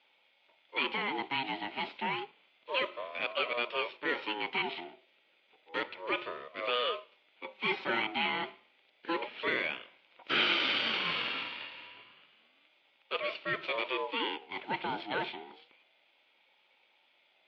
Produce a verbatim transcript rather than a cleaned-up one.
Later in the pages of history, Newton had given it his passing attention. But little believed that this idea could fail. It was fortunate indeed that Whittle's notions